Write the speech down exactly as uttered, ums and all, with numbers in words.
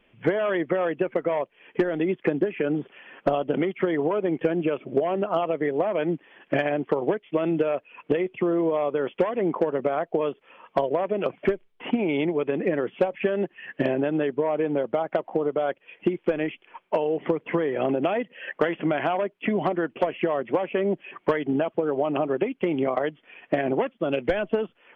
very, very difficult here in these conditions. Uh, Dimitri Worthington just one out of eleven, and for Richland, uh, they threw uh, their starting quarterback was eleven of fifteen with an interception, and then they brought in their backup quarterback. He finished zero for three. On the night, Grayson Mahalik, two hundred plus yards rushing, Braden Nepler, one hundred eighteen yards, and Richland advances